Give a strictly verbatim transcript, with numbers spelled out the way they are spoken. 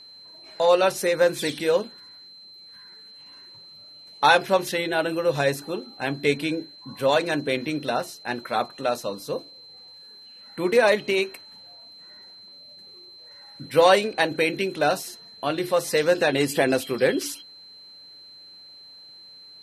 All are safe and secure. I am from Sri Naranguru High School. I am taking drawing and painting class and craft class also. Today I will take drawing and painting class only for seventh and eighth standard students.